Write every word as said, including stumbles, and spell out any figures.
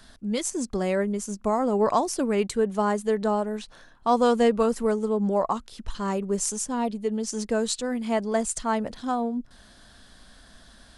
Missus Blair and Missus Barlow were also ready to advise their daughters, although they both were a little more occupied with society than Missus Goster and had less time at home.